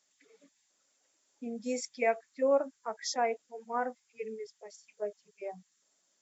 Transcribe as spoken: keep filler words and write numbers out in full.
Индийский актер Акшай Кумар в фильме «Спасибо тебе».